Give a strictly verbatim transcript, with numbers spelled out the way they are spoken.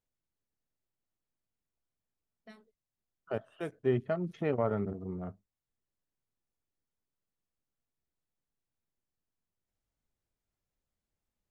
Evet, sürekli değişen bir şey var en azından.